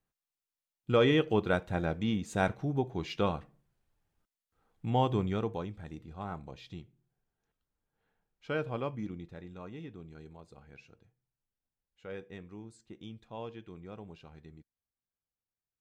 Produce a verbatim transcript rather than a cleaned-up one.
لایه قدرت طلبی، سرکوب و کشتار. ما دنیا رو با این پلیدی ها انباشتیم. شاید حالا بیرونی ترین لایه دنیای ما ظاهر شده. شاید امروز که این تاج دنیا رو مشاهده می